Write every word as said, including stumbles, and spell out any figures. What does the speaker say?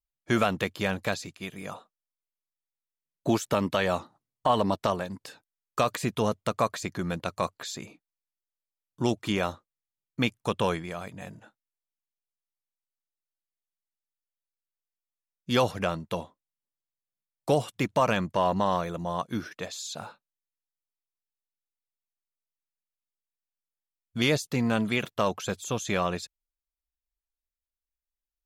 Hyväntekijän käsikirja. Kustantaja Alma Talent, kaksituhattakaksikymmentäkaksi. Lukija Mikko Toiviainen. Johdanto. Kohti parempaa maailmaa yhdessä. Viestinnän virtaukset sosiaalis-